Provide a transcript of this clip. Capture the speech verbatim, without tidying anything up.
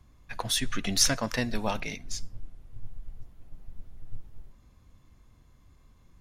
a conçu plus d'une cinquantaine de wargames.